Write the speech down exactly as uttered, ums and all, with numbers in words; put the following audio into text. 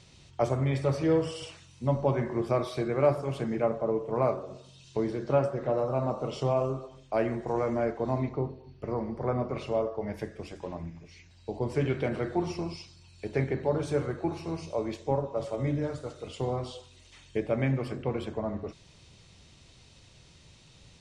As administracións non poden cruzarse de brazos e mirar para outro lado, pois detrás de cada drama persoal hai un problema económico, perdón, un problema persoal con efectos económicos. O Concello ten recursos e ten que pôr eses recursos ao dispor das familias, das persoas e tamén dos sectores económicos.